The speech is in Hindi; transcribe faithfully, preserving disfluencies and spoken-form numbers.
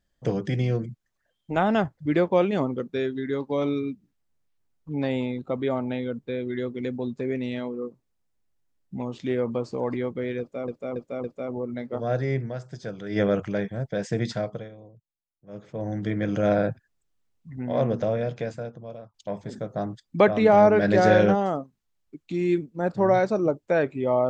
तो होती नहीं होगी। ना ना, वीडियो कॉल नहीं ऑन करते, वीडियो कॉल नहीं, कभी ऑन नहीं करते, वीडियो के लिए बोलते भी नहीं है वो लोग। मोस्टली बस ऑडियो का ही रहता रहता रहता रहता है बोलने का। तुम्हारी मस्त चल रही है वर्क लाइफ है, पैसे भी छाप रहे हो, वर्क फ्रॉम होम भी मिल रहा है। और हम्म। बताओ यार, कैसा है तुम्हारा ऑफिस का काम? बट काम धाम, यार क्या है मैनेजर? ना कि मैं थोड़ा हम्म। ऐसा लगता है कि यार